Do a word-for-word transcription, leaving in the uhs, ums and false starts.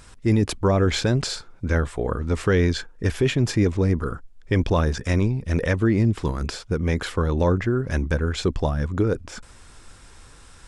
In its broader sense, therefore, the phrase efficiency of labor implies any and every influence that makes for a larger and better supply of goods.